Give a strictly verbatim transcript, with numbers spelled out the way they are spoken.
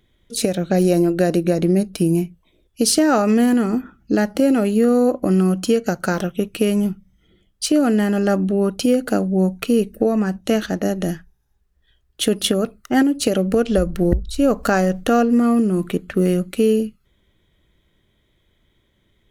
ocito ka yenyo gadi gadi me tinge. I cawa meno latin oyo onongo tye ka kato ki kenyo ci oneno labwor tye ka wok ki i kwo matek adada. Cut cut en ocito bot labwor ci okayo tol ma onongo kitweyo ki